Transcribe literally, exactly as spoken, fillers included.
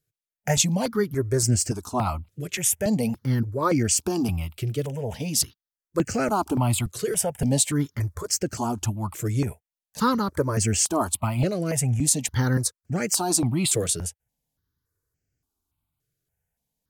As you migrate your business to the cloud, what you're spending and why you're spending it can get a little hazy. But Cloud Optimizer clears up the mystery and puts the cloud to work for you. Cloud Optimizer starts by analyzing usage patterns, right-sizing resources,